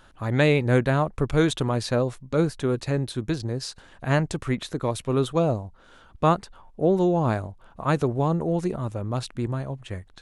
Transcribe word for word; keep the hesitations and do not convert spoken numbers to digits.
I may, no doubt, propose to myself both to attend to business and to preach the gospel as well, but all the while either one or the other must be my object.